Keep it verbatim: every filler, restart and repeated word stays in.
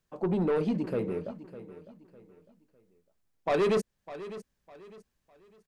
आपको भी नो ही दिखाई देगा। और ये